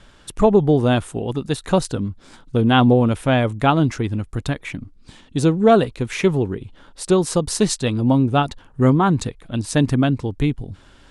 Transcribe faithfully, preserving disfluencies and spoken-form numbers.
It's probable, therefore, that this custom, though now more an affair of gallantry than of protection, is a relic of chivalry still subsisting among that romantic and sentimental people.